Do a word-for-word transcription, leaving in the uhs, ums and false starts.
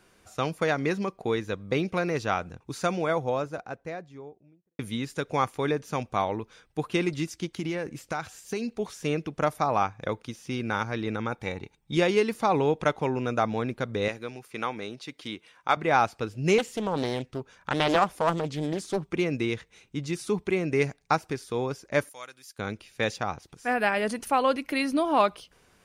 A ação foi a mesma coisa, bem planejada. O Samuel Rosa até adiou uma entrevista com a Folha de São Paulo, porque ele disse que queria estar cem por cento para falar, é o que se narra ali na matéria. E aí ele falou para a coluna da Mônica Bergamo, finalmente, que, abre aspas, nesse momento, a melhor forma de me surpreender e de surpreender as pessoas é fora do Skank, fecha aspas. Verdade, a gente falou de crise no rock.